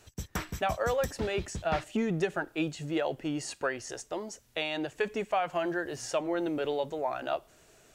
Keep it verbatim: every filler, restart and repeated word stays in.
Now, Ehrlich's makes a few different H V L P spray systems, and the fifty-five hundred is somewhere in the middle of the lineup.